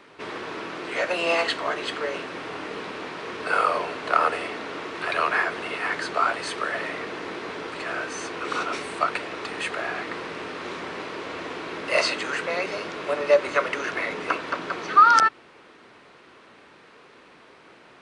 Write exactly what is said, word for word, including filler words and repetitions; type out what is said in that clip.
Do you have any Axe body spray? No, Donnie. I don't have any Axe body spray. Because I'm not a fucking douchebag. That's a douchebag thing? When did that become a douchebag thing?